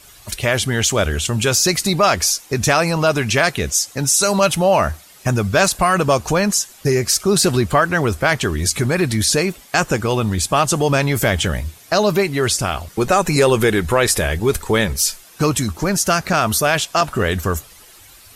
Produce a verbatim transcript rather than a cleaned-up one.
Cashmere sweaters from just sixty bucks, Italian leather jackets, and so much more. And the best part about Quince, they exclusively partner with factories committed to safe, ethical, and responsible manufacturing. Elevate your style without the elevated price tag with Quince. Go to quince.com slash upgrade for